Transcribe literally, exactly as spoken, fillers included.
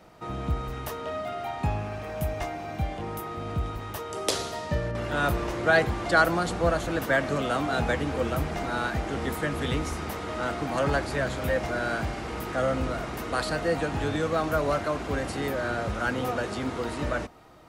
প্রায় চার মাস পর আসলে ব্যাট ধরলাম, ব্যাটিং করলাম, একটু ডিফারেন্ট ফিলিংস, খুব ভালো লাগছে আসলে। কারণ বাসাতে যদিও বা আমরা ওয়ার্কআউট করেছি, রানিং বা জিম করেছি, বাট